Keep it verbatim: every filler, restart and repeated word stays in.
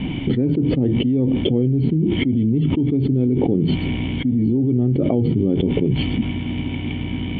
Interesse zeigt Georg Theunissen für die nicht professionelle Kunst, für die sogenannte Außenseiterkunst.